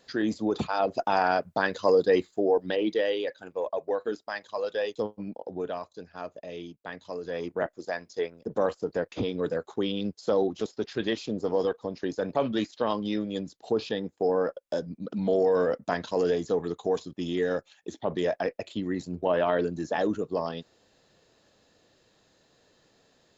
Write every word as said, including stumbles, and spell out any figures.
countries would have a bank holiday for May Day, a kind of a, a workers' bank holiday. Some would often have a bank holiday representing the birth of their king or their queen. So just the traditions of other countries, and probably strong unions pushing for uh, more bank holidays over the course of the year, is probably a, a key reason why Ireland is out of line.